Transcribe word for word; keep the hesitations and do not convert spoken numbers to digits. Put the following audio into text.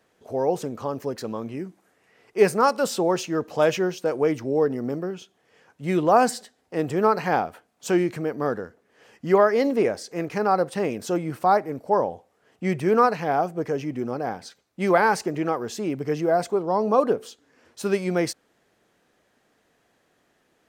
quarrels and conflicts among you? Is not the source your pleasures that wage war in your members? You lust and do not have, so you commit murder. You are envious and cannot obtain, so you fight and quarrel. You do not have because you do not ask. You ask and do not receive because you ask with wrong motives, so that you may